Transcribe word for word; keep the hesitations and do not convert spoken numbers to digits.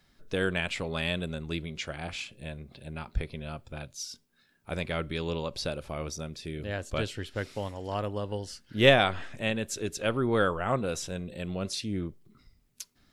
their natural land and then leaving trash and, and not picking it up. That's, I think I would be a little upset if I was them too. Yeah, it's but, disrespectful on a lot of levels. Yeah, and it's it's everywhere around us. And, and once you